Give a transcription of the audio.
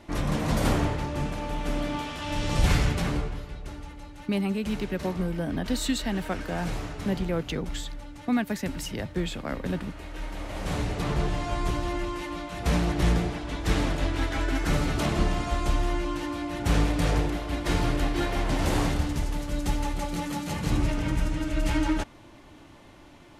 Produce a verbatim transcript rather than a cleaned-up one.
Men han kan ikke lide, at det bliver brugt nedladende, og det synes han, at folk gør, når de laver jokes. Hvor man for eksempel siger bøsserøv eller du.